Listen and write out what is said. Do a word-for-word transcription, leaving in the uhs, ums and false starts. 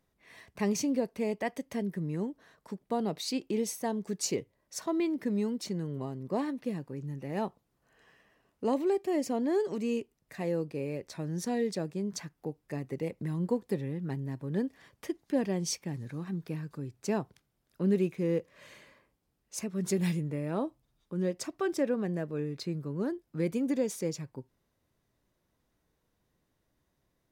당신 곁에 따뜻한 금융 국번 없이 일삼구칠 서민금융진흥원과 함께하고 있는데요. 러브레터에서는 우리 가요계의 전설적인 작곡가들의 명곡들을 만나보는 특별한 시간으로 함께하고 있죠. 오늘이 그 세 번째 날인데요. 오늘 첫 번째로 만나볼 주인공은 웨딩드레스의 작곡